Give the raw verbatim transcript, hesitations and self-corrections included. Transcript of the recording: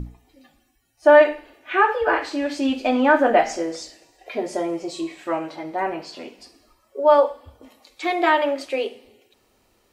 So, have you actually received any other letters concerning this issue from ten Downing Street? Well, ten Downing Street